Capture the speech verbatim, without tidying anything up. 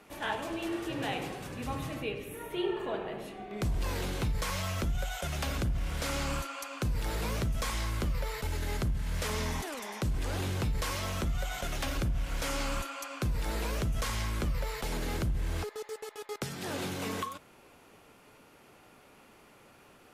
Passar um minuto e meio e vamos fazer cinco rondas.